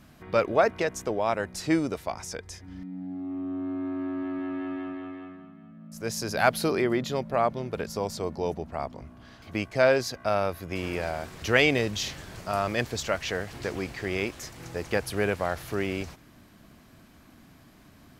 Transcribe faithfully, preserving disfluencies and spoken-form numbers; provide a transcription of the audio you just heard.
But what gets the water to the faucet? This is absolutely a regional problem, but it's also a global problem. Because of the uh, drainage um, infrastructure that we create that gets rid of our free